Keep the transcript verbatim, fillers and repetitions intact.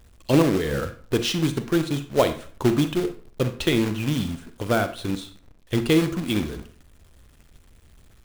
Unaware that she was the prince's wife, Kobita obtained leave of absence and came to England.